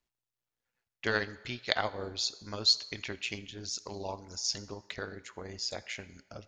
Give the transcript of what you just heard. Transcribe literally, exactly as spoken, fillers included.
During peak hours, most interchanges along the single carriageway section of